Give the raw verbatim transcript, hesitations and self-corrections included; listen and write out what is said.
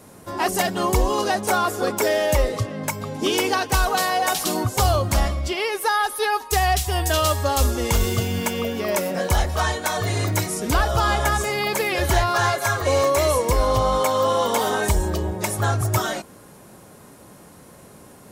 ese nuge tofweke Iga kaweya sufo man. Jesus, you've taken over me, yeah. The life finally is yours. Life finally is yours. Oh, oh, oh. It's not mine.